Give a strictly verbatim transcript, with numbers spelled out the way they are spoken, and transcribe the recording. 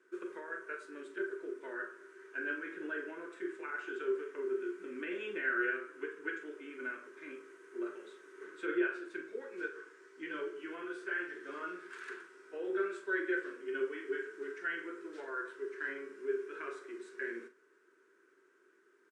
the part, that's the most difficult part, and then we can lay one or two flashes over, over the, the main area, which, which will even out the paint levels. So yes, it's important that, you know, you understand your gun. All guns spray differently. You know, we, we've, we've trained with the Warwicks, we've trained with the Huskies, and